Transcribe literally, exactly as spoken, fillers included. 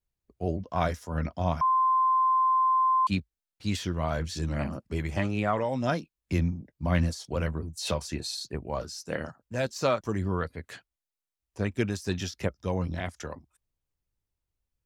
old eye for an eye. He, he survives in a, maybe hanging out all night in minus whatever Celsius it was there. That's uh, pretty horrific. Thank goodness they just kept going after him.